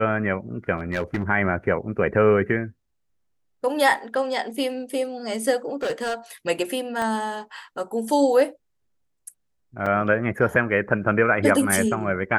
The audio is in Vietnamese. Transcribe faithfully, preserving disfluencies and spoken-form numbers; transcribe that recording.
nhiều cũng kiểu nhiều phim hay mà kiểu cũng tuổi thơ ấy chứ. Công nhận, công nhận phim phim ngày xưa cũng tuổi thơ, mấy cái phim uh, cung phu ấy. Ờ, đấy ngày xưa xem cái thần thần điêu đại Nhân hiệp tinh này, xong trì. rồi với cả